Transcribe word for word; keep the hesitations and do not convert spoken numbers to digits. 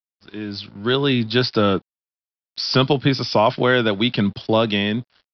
is really just a simple piece of software that we can plug in